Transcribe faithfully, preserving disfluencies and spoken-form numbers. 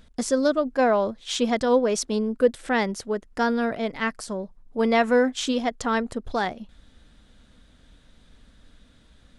As a little girl, she had always been good friends with Gunnar and Axel whenever she had time to play.